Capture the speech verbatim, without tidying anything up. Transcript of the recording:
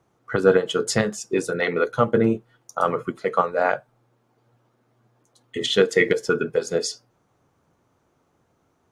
Presidential Tints is the name of the company. Um, if we click on that, it should take us to the business.